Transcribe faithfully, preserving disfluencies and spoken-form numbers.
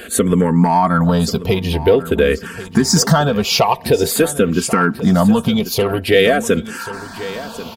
some of the more modern ways that pages are built today. This is kind of a shock to the system to start, you know, I'm looking at Server dot J S and